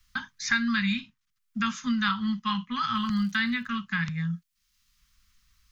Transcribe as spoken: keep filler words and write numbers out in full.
Sant Marí va fundar un poble a la muntanya calcària.